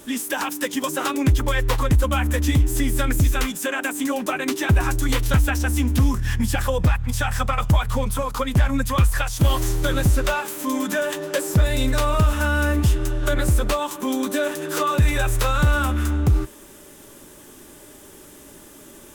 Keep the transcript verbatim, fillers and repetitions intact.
لیست هفتکی واسه همونه که باید بکنی تو بردگی. سیزم سیزم میگذرد از این اون بره میکرده حتی یک لحظه‌اش از این دور میچرخه و بد میچرخه برات باید کنترل کنی درون تو از خشمات. به مثل برف بوده اسم این آهنگ، به مثل باغ بوده خالی از غم.